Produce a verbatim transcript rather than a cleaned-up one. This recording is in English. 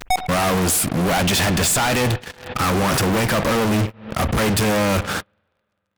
where I was, where I just had decided I wanted to wake up early. I prayed to